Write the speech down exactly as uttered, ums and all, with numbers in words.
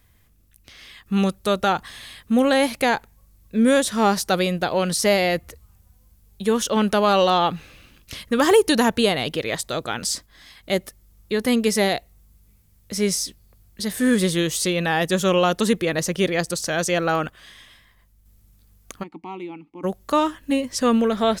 Mutta tota, mulle ehkä myös haastavinta on se, että jos on tavallaan, no vähän liittyy tähän pieneen kirjastoon kanssa, että jotenkin se, siis se fyysisyys siinä, että jos ollaan tosi pienessä kirjastossa ja siellä on aika paljon porukkaa, niin se on mulle haastavaa.